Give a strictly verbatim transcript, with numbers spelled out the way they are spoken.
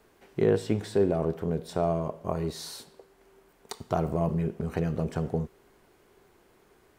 Ես ինքս էլ առիթ ունեցա այս տարվա Մյունխենի անդամության